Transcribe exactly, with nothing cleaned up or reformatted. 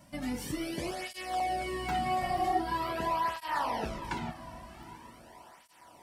Let me feel alive.